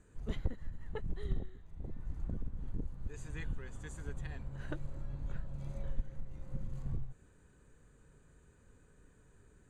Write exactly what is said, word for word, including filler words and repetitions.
This is Icarus, this is a ten.